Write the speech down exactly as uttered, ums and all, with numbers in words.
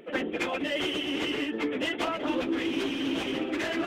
Press your name, it's all for free.